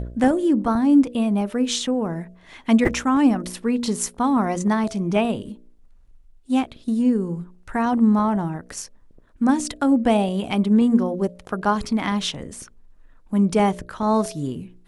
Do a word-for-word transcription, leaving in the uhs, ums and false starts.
Though you bind in every shore, and your triumphs reach as far as night and day, yet you, proud monarchs, must obey and mingle with forgotten ashes, when death calls ye